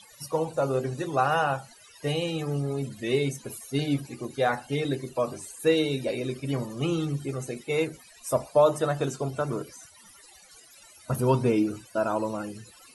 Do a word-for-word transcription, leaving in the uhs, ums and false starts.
os computadores de lá tem um I D específico, que é aquele que pode ser, e aí ele cria um link, não sei o que, só pode ser naqueles computadores. Mas eu odeio dar aula online.